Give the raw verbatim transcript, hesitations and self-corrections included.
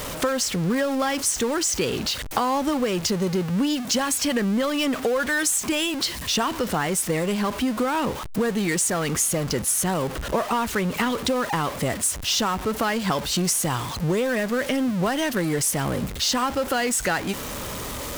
first real-life store stage, all the way to the did we just hit a million orders stage? Shopify is there to help you grow. Whether you're selling scented soap or offering outdoor outfits, Shopify helps you sell. Wherever and whatever you're selling, Shopify's got you